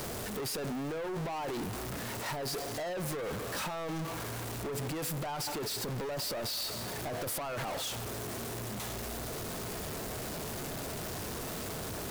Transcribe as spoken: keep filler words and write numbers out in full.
They said, nobody has ever come with gift baskets to bless us at the firehouse.